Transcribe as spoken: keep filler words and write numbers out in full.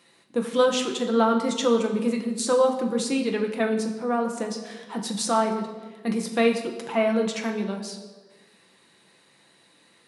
The flush which had alarmed his children because it had so often preceded a recurrence of paralysis had subsided, and his face looked pale and tremulous.